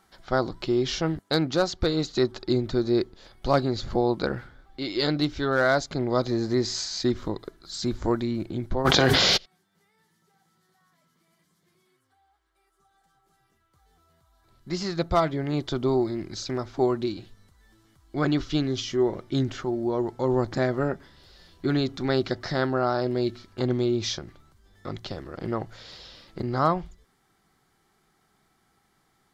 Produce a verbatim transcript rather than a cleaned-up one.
file location and just paste it into the plugins folder. And if you're asking what is this C four D importer, this is the part you need to do in Cinema four D. When you finish your intro or, or whatever, you need to make a camera and make animation on camera, you know. And now